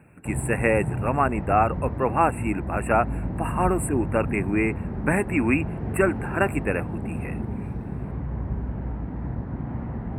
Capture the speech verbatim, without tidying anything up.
की सहज, रवानीदार और प्रभावशील भाषा पहाड़ों से उतरते हुए बहती हुई जलधारा की तरह होती है।